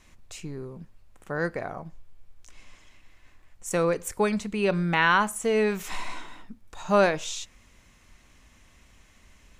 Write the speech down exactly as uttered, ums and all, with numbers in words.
to Virgo. So it's going to be a massive push